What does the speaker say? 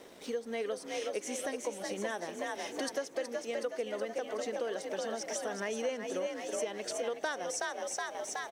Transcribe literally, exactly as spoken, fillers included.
giros negros existan como si nada, tú estás permitiendo que el noventa por ciento de las personas que están ahí dentro sean explotadas.